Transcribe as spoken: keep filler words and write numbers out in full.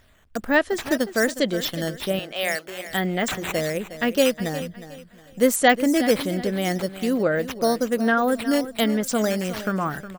A preface to the first edition of Jane Eyre being unnecessary, I gave none. This second edition demands a few words both of acknowledgement and miscellaneous remark.